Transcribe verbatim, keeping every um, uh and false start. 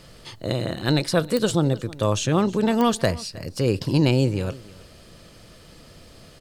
ε, ανεξαρτήτως των επιπτώσεων που είναι γνωστές, έτσι, είναι ίδιο.